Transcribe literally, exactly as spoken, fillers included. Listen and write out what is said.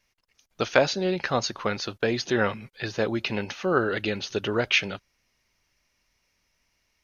The fascinating consequence of Bayes' theorem is that we can infer against the direction of